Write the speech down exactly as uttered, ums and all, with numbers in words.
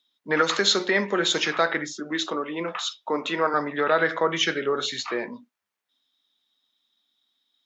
Nello stesso tempo le società che distribuiscono Linux continuano a migliorare il codice dei loro sistemi.